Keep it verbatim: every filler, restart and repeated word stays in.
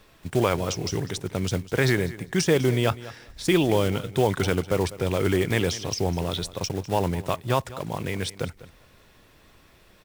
Tulevaisuus julkisti tämmöisen presidenttikyselyn ja silloin tuon kyselyn perusteella yli neljäsosa suomalaisista olisi ollut valmiita jatkamaan Niinistön